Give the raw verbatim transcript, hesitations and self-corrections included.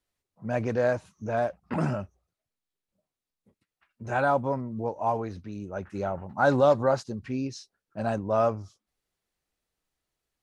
Megadeth, that that album will always be like the album. I love Rust in Peace, and I love